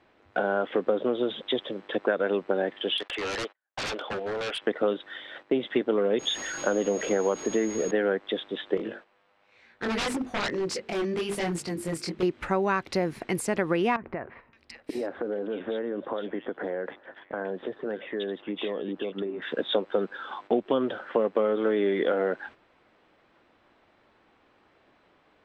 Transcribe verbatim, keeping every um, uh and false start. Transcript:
uh, for businesses, just to take that little bit extra security, and homeowners, because these people are out and they don't care what to do. They're out just to steal. And it is important in these instances to be proactive instead of reactive. Yes, it is. It's very important to be prepared, uh, just to make sure that you don't you don't leave something opened for a burglary or